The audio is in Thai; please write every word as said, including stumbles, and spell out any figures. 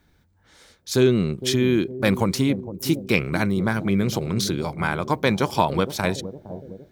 ซึ่งชื่อเป็นคนที่ที่เก่งด้านนี้มากมีหนังส่งหนังสือออกมาแล้วก็เป็นเจ้าของเว็บไซต์